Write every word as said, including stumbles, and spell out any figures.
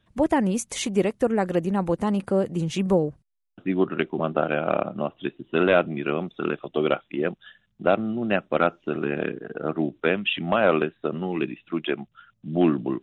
botanist și director la Grădina Botanică din Jibou. Sigur, recomandarea noastră este să le admirăm, să le fotografiem, dar nu neapărat să le rupem și mai ales să nu le distrugem bulbul.